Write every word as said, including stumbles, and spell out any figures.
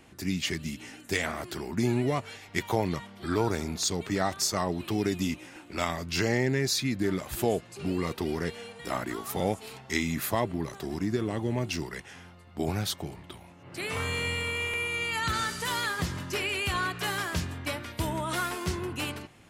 attrice di teatro lingua, e con Lorenzo Piazza, autore di La genesi del fabulatore Dario Fo e i fabulatori del Lago Maggiore. Buon ascolto.